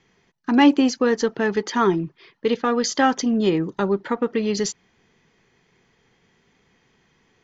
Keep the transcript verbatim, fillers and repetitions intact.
I made these words up over time, but if I was starting new, I would probably use a